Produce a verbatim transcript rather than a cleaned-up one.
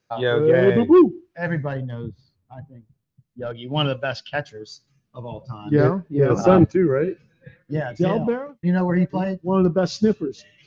Yogi. Everybody knows, I think, Yogi, one of the best catchers of all time. Yeah, yeah. yeah. Son too, right? Yeah, Del Barrow. You know where he played? One of the best sniffers.